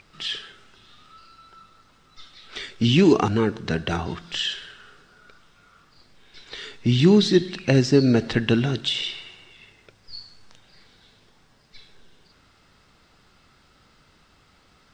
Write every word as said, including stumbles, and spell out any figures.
You are not the doubt. Use it as a methodology.